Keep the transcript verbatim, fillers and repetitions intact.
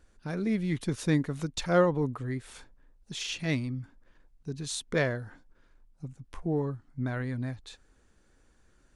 I leave you to think of the terrible grief, the shame, the despair of the poor marionette.